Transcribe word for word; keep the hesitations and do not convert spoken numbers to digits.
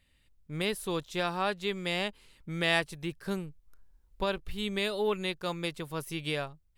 में सोचेआ हा जे में मैच दिक्खङ पर फ्ही में होरनें कम्में च फसी गेआ।